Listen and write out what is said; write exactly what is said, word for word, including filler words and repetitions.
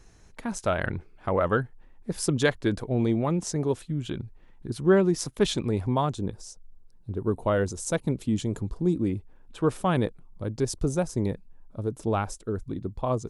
Cast iron, however, if subjected to only one single fusion, is rarely sufficiently homogeneous, and it requires a second fusion completely to refine it by dispossessing it of its last earthly deposit.